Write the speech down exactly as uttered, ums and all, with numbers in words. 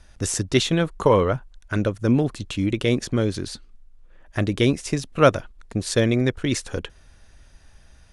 the sedition of Korah and of the multitude against Moses, and against his brother concerning the priesthood.